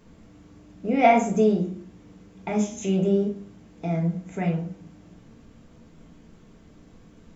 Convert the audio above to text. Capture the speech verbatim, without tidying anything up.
U S D, S G D, and franc.